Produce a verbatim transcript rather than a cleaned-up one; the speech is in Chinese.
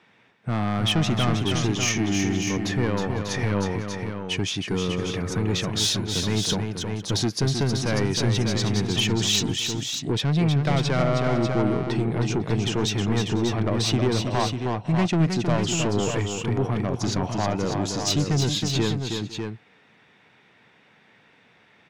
那休息当然不是去 motel hotel 休息个两三个小时的那一种，而是真正在身心灵上面的休息。我相信大家如果有听安叔跟你说前面独步环岛系列的话，应该就会知道说，哎，独步环岛至少花了五十七天的时间。